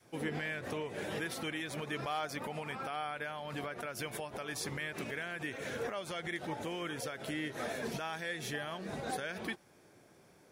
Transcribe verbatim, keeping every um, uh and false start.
movimento desse turismo de base comunitária, onde vai trazer um fortalecimento grande para os agricultores aqui da região, certo?